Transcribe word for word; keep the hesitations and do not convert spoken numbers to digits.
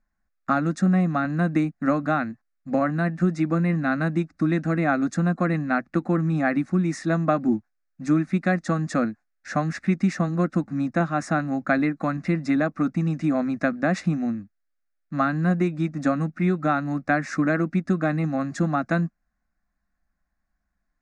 আলোচনায় মান্না দে র গান বর্ণাঢ্য জীবনের নানা দিক তুলে ধরে আলোচনা করেন নাট্যকর্মী আরিফুল ইসলাম বাবু, জুলফিকার চঞ্চল, সংস্কৃতি সংগঠক মিতা হাসান ও কালের কণ্ঠের জেলা প্রতিনিধি অমিতাভ দাস হিমুন। মান্না দে গীত জনপ্রিয় গান ও তার সুরারোপিত গানে মঞ্চ মাতান।